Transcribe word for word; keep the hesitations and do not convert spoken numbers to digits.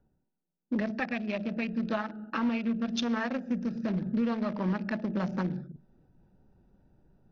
Gertakariak epaituta hamairu pertsona erre zituzten Durangoko merkatu plazan.